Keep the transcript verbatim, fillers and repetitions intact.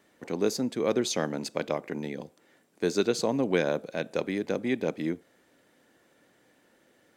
or to listen to other sermons by Doctor Neal, visit us on the web at w w w